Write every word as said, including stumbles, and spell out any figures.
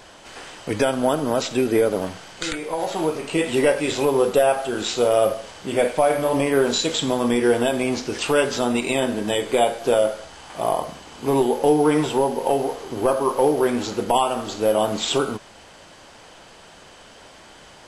We've done one, let's do the other one. Also with the kit, you got these little adapters. Uh, you got five millimeter and six millimeter, and that means the threads on the end, and they've got uh, uh, little O-rings, rubber O-rings at the bottoms that on certain